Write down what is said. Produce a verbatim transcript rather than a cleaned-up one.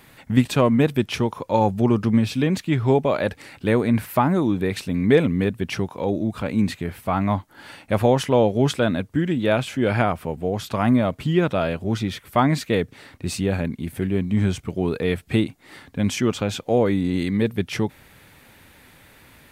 Viktor Medvedchuk og Volodymyr Zelensky håber at lave en fangeudveksling mellem Medvedchuk og ukrainske fanger. Jeg foreslår Rusland at bytte jeres fyr her for vores drenge og piger, der er i russisk fangeskab. Det siger han ifølge nyhedsbureauet A F P. Den syvogtres-årige Medvedchuk